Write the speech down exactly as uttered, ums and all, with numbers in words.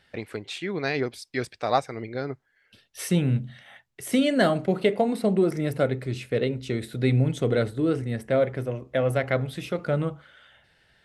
infantil, né? E hos- e hospitalar, se eu não me engano. Sim. Sim e não, porque como são duas linhas teóricas diferentes, eu estudei muito sobre as duas linhas teóricas, elas elas acabam se chocando